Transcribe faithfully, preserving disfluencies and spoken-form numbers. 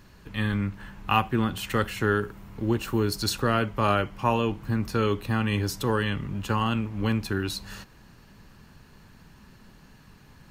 in opulent structure, which was described by Palo Pinto County historian John Winters